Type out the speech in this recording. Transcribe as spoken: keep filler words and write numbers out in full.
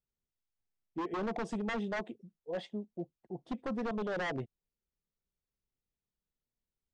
Eu, eu não consigo imaginar o que. Eu acho que o, o que poderia melhorar ali.